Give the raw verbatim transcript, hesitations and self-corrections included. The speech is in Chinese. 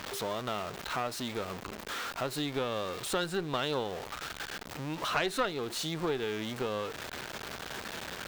索安娜，她是一个很，她是一个算是蛮有，嗯，还算有机会的一个